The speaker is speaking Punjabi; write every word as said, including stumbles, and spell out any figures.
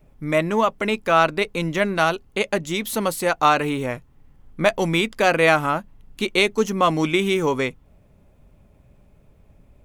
ਮੈਨੂੰ ਆਪਣੀ ਕਾਰ ਦੇ ਇੰਜਣ ਨਾਲ ਇਹ ਅਜੀਬ ਸਮੱਸਿਆ ਆ ਰਹੀ ਹੈ। ਮੈਂ ਉਮੀਦ ਕਰ ਰਿਹਾ ਹਾਂ ਕਿ ਇਹ ਕੁੱਝ ਮਾਮੂਲੀ ਹੀ ਹੋਵੇ।